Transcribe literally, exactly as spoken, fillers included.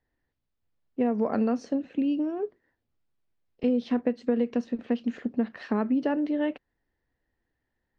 Ja, woanders hinfliegen. Ich habe jetzt überlegt, dass wir vielleicht 'n Flug nach Krabi dann direkt